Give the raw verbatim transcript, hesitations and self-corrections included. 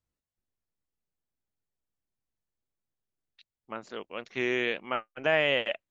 มันสนุกมันคือมันได้